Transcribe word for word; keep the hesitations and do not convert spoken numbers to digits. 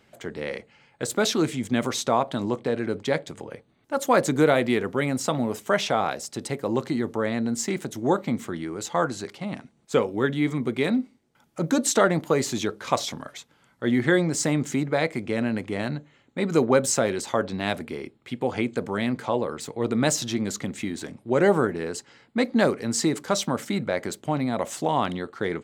after day, especially if you've never stopped and looked at it objectively. That's why it's a good idea to bring in someone with fresh eyes to take a look at your brand and see if it's working for you as hard as it can. So where do you even begin? A good starting place is your customers. Are you hearing the same feedback again and again? Maybe the website is hard to navigate, people hate the brand colors, or the messaging is confusing. Whatever it is, make note and see if customer feedback is pointing out a flaw in your creative